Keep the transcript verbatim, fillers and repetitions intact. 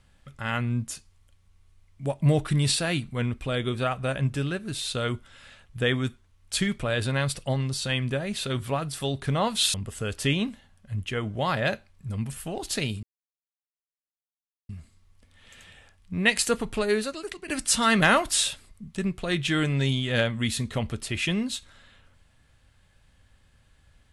And what more can you say when a player goes out there and delivers? So they were two players announced on the same day. So Vlad's Volkanovs, number thirteen, and Joe Wyatt, number fourteen. Next up, a player who's had a little bit of a timeout. Didn't play during the uh, recent competitions.